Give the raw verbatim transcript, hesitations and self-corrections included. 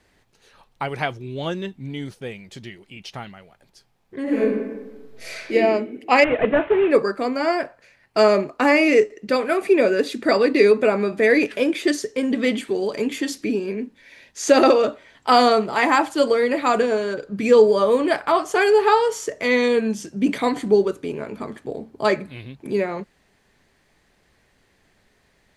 I would have one new thing to do each time I went. Mm-hmm. Yeah, I, I definitely need to work on that. Um, I don't know if you know this, you probably do, but I'm a very anxious individual, anxious being. So, um, I have to learn how to be alone outside of the house and be comfortable with being uncomfortable. Like, hmm you know.